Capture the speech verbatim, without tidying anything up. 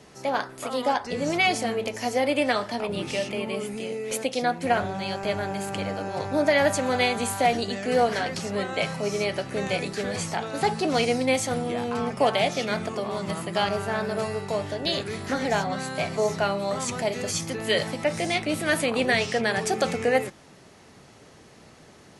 では次がイルミネーションを見てカジュアルディナーを食べに行く予定ですっていう素敵なプランの予定なんですけれども、本当に私もね実際に行くような気分でコーディネート組んで行きました。さっきもイルミネーションコーデっていうのあったと思うんですが、レザーのロングコートにマフラーをして防寒をしっかりとしつつ、せっかくねクリスマスにディナー行くならちょっと特別